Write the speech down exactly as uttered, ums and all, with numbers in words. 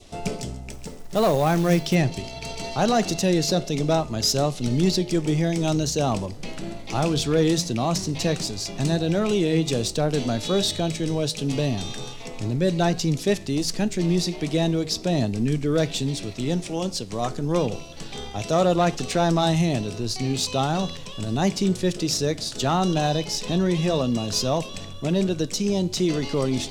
Hello, I'm Ray Campy. I'd like to tell you something about myself and the music you'll be hearing on this album. I was raised in Austin, Texas, and at an early age I started my first country and western band. In the mid nineteen fifties, country music began to expand in new directions with the influence of rock and roll. I thought I'd like to try my hand at this new style, and in nineteen fifty-six, John Maddox, Henry Hill, and myself went into the T N T recording studio